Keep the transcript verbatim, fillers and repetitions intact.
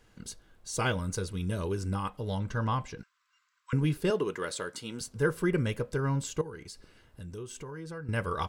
Silence, as we know, is not a long-term option. When we fail to address our teams, they're free to make up their own stories, and those stories are never